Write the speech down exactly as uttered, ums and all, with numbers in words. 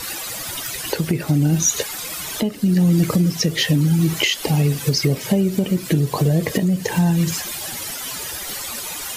To be honest, let me know in the comment section which tie was your favorite. Do you collect any ties?